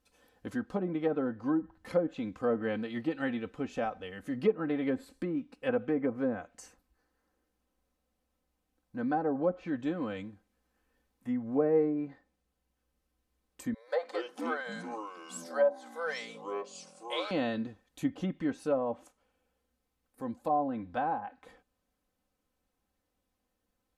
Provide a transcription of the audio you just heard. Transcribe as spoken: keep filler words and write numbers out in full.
if you're putting together a group coaching program that you're getting ready to push out there, if you're getting ready to go speak at a big event, no matter what you're doing, the way to make it through stress-free and to keep yourself from falling back